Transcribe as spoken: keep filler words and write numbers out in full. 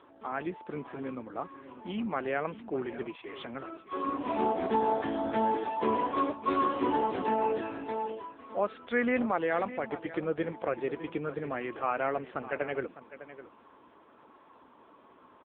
Alice പ്രിൻസിൽ നിന്നുമുള്ള ഈ മലയാളം സ്കൂളിന്റെ വിശേഷങ്ങൾ. ഓസ്ട്രേലിയയിൽ മലയാളം പഠിപ്പിക്കുന്നതിനും പ്രചരിപ്പിക്കുന്നതിനുമായി ധാരാളം സംഘടനകളും